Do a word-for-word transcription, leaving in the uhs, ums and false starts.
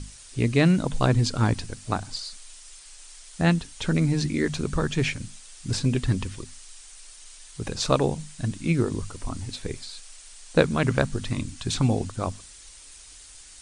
He again applied his eye to the glass, and, turning his ear to the partition, listened attentively, with a subtle and eager look upon his face that might have appertained to some old goblin.